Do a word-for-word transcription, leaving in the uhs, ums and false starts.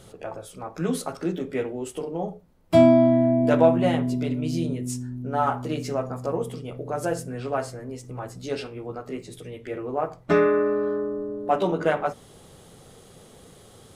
пятая струна, плюс открытую первую струну. Добавляем теперь мизинец на третий лад на второй струне, указательный желательно не снимать, держим его на третьей струне первый лад. Потом играем от...